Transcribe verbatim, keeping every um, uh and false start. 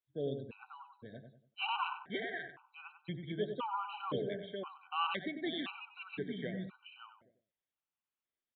So it's this. Yeah. Do, do they still show? I think they should.